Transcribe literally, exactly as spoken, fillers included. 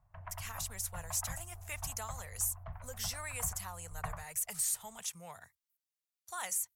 cashmere sweater starting at fifty dollars, luxurious Italian leather bags, and so much more. Plus,